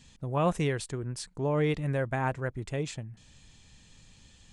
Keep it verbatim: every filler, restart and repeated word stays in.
The wealthier students gloried in their bad reputation.